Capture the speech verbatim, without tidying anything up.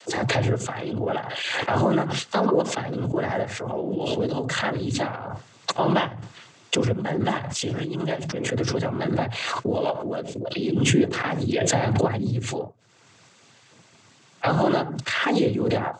才开始反应过来。然后呢，当我反应过来的时候，我回头看了一下窗外，就是门外，其实应该准确的说叫门外。我我我邻居他也在挂衣服，然后呢，他也有点